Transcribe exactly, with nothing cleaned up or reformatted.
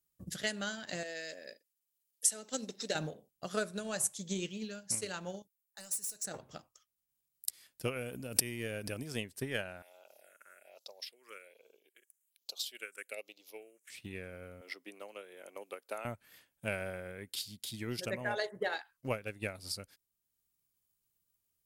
vraiment, euh, ça va prendre beaucoup d'amour. Revenons à ce qui guérit, là, c'est mmh. l'amour. Alors, c'est ça que ça va prendre. Dans tes euh, derniers invités à, à ton show, tu as reçu le docteur Béliveau, puis euh, j'ai oublié le nom d'un autre docteur, euh, qui, qui eux, justement... Le docteur Lavigueur. Oui, Lavigueur, c'est ça.